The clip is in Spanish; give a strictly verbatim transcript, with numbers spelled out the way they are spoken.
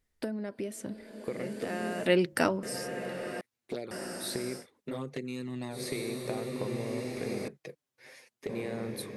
Todo en una pieza. Correcto. Era el caos. Claro, sí. No, tenían una... Sí, estaban cómodos, realmente. Tenían su